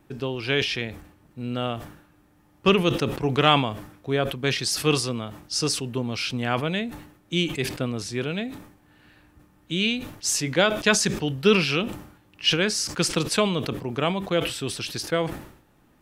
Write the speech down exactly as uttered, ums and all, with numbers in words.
се дължеше на първата програма, която беше свързана с одомашняване и евтаназиране, и сега тя се поддържа чрез кастрационната програма, която се осъществява